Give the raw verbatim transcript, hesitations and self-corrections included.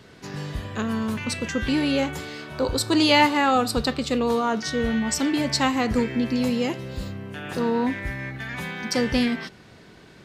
उसको छुट्टी हुई है तो उसको लिया है और सोचा कि चलो आज मौसम भी अच्छा है, धूप निकली हुई है तो चलते हैं।